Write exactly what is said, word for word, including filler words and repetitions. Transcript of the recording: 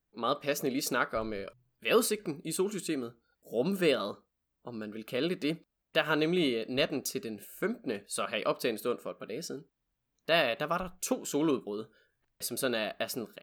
meget passende lige snakke om øh, vejrudsigten i solsystemet. Rumværet, om man vil kalde det det. Der har nemlig natten til den femtende, så her i optagende stund for et par dage siden, der, der var der to soludbrud, som sådan er, er sådan